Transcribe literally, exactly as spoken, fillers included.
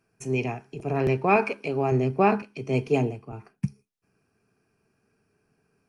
banatzen dira: iparraldekoak, hegoaldekoak eta ekialdekoak.